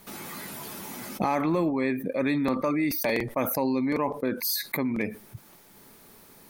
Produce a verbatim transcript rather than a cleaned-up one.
Arlywydd yr Unol Daleithiau Bartholomew Roberts Cymru.